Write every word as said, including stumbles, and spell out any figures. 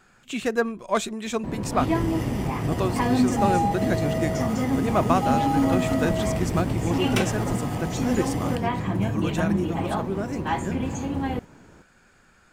siedem osiemdziesiąt pięć smaków. No to się zastanawiam, do licha ciężkiego. To nie ma bada, żeby ktoś w te wszystkie smaki włożył tyle serca, co w te cztery smaki w lodziarni do Wrocławiu na rynku, nie?